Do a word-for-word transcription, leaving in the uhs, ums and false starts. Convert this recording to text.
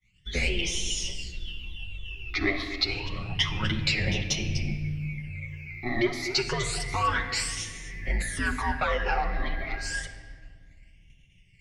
Space. Drifting toward eternity. Mystical sparks encircled by loneliness.